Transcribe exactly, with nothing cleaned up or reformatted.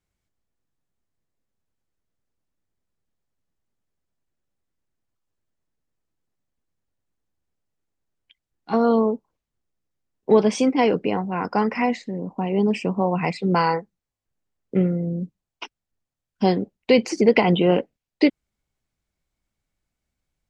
呃，我的心态有变化。刚开始怀孕的时候，我还是蛮，嗯，很对自己的感觉，